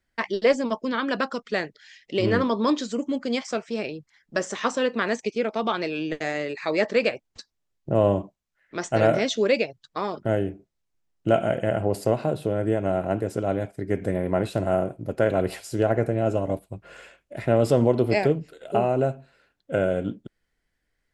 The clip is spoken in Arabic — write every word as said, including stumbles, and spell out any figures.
لازم اكون عامله باك اب بلان، لان انا امم. ما اضمنش الظروف ممكن يحصل فيها ايه. بس حصلت مع ناس كتيره طبعا، ال- الحاويات رجعت، اه. ما انا استلمهاش ورجعت. اه. ايوه. لا هو الصراحه الشغلانه دي انا عندي اسئله عليها كتير جدا يعني، معلش انا بتقل عليك بس في حاجه تانية عايز اعرفها. احنا مثلا برضو في اه. الطب قول. اعلى